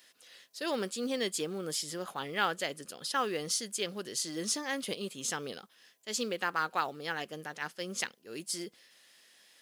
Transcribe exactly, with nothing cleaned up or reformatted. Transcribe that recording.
所以我们今天的节目呢，其实会环绕在这种校园事件或者是人身安全议题上面了。在性别大八卦，我们要来跟大家分享有一支